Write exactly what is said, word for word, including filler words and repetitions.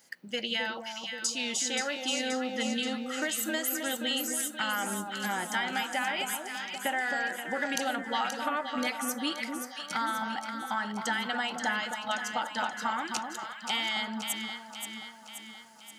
video to share with you the new Christmas release, um, uh, Dynamite Dies, that are, we're going to be doing a blog hop next week um, on dynamite dies blogspot dot com, and